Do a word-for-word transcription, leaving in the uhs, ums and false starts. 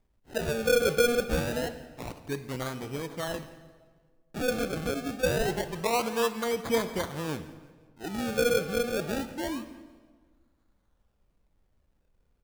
Good one on the hillside. Is at the bottom of my chest at home.